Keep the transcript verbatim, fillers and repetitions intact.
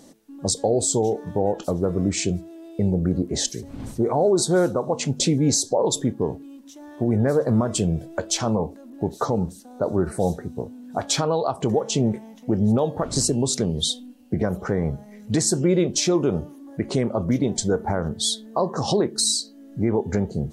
has also brought a revolution in the media history. We always heard that watching T V spoils people, but we never imagined a channel would come that would reform people. A channel, after watching with non-practicing Muslims, began praying. Disobedient children became obedient to their parents. Alcoholics gave up drinking.